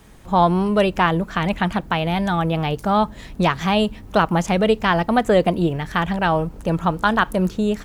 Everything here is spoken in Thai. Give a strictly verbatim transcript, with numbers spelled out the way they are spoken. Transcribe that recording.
พร้อมบริการลูกค้าในครั้งถัดไปแน่นอนยังไงก็อยากให้กลับมาใช้บริการแล้วก็มาเจอกันอีกนะคะทั้งเราเตรียมพร้อมต้อนรับเต็มที่ค่ะ